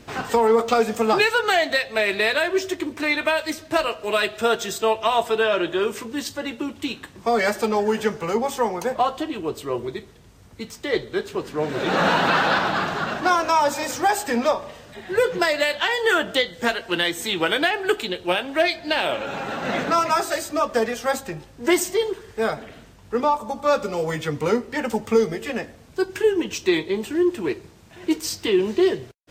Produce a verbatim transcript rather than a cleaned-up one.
Sorry, we're closing for lunch. Never mind that, my lad. I wish to complain about this parrot what I purchased not half an hour ago from this very boutique. Oh, yes, the Norwegian Blue. What's wrong with it? I'll tell you what's wrong with it. It's dead. That's what's wrong with it. No, no, it's, it's resting, look. Look, my lad, I know a dead parrot when I see one, and I'm looking at one right now. No, no, it's, it's not dead. It's resting. Resting? Yeah. Remarkable bird, the Norwegian Blue. Beautiful plumage, isn't it? The plumage don't enter into it. It's stone dead.